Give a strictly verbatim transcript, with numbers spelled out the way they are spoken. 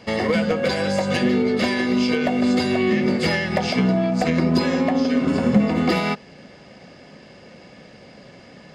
Where the best intentions, intentions, intentions.